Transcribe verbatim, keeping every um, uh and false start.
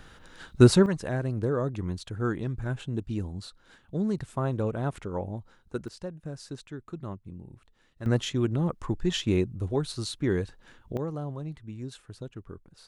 the servants adding their arguments to her impassioned appeals, only to find out after all that the steadfast sister could not be moved, and that she would not propitiate the horse's spirit or allow money to be used for such a purpose.